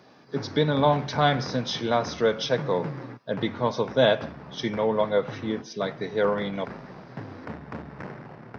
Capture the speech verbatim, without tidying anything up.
It's been a long time since she last read Chekhov, and because of that, she no longer feels like the heroine of